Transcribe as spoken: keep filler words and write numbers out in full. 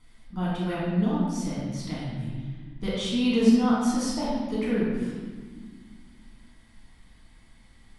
But you have not said, Stanley, that she does not suspect the truth.